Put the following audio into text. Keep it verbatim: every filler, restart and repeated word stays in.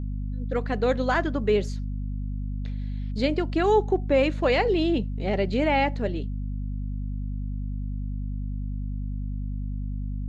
um trocador do lado do berço. Gente, o que eu ocupei foi ali, era direto ali.